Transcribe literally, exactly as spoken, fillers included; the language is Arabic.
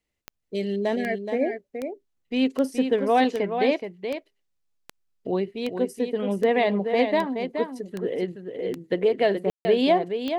اللي انا اللي أنا عارفاه عارفاه في قصة في الراعي قصة الراعي الكذاب، الكذاب، وفي قصة وفي قصة المزارع المزارع المخادع، المخادع، وقصة وقصة الدجاجة الذهبية. الذهبية